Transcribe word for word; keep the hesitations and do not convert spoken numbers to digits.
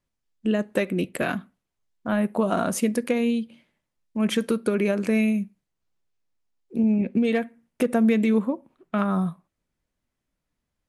la técnica adecuada. Siento que hay mucho tutorial de, mm, mira que también dibujo. Ah,